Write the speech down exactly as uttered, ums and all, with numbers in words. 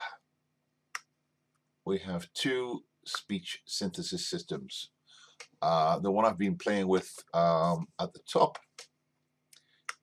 we have two speech synthesis systems. Uh, the one I've been playing with um, at the top